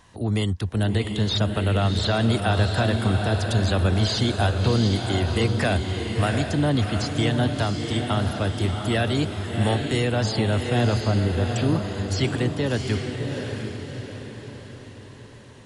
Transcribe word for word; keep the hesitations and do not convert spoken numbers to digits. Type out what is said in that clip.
Omeny tompona ndraikitra ny sampanaraha amin'izany arakaraka mitatitra ny zava-misy ataon'ny évêque. Mamitana ny fitsidihana tamin'ity andro fahatelo ty ary Mon-Père Séraphin Rafanomelatro, secrétaire de